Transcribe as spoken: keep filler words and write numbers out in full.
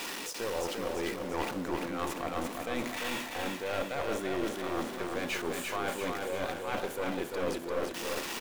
still ultimately not good enough, I don't think. And uh, that was the um, eventual five link. Hypothermia does work.